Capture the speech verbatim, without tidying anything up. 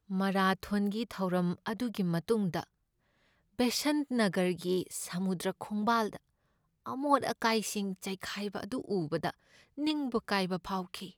ꯃꯥꯔꯥꯊꯣꯟꯒꯤ ꯊꯧꯔꯝ ꯑꯗꯨꯒꯤ ꯃꯇꯨꯡꯗ ꯕꯦꯁꯟꯠ ꯅꯒꯔꯒꯤ ꯁꯃꯨꯗ꯭ꯔ ꯈꯣꯡꯕꯥꯜꯗ ꯑꯃꯣꯠ ꯑꯀꯥꯏꯁꯤꯡ ꯆꯥꯏꯈꯥꯏꯕ ꯑꯗꯨ ꯎꯕꯗ ꯅꯤꯡꯕ ꯀꯥꯏꯕ ꯐꯥꯎꯈꯤ꯫